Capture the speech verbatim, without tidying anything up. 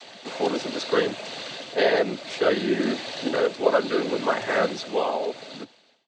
corners of the screen and show you, you know, what I'm doing with my hands while